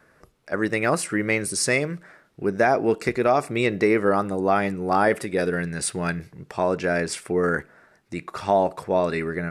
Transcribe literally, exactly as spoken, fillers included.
Everything else remains the same. With that, we'll kick it off. Me and Dave are on the line live together in this one. Apologize for the call quality. We're going to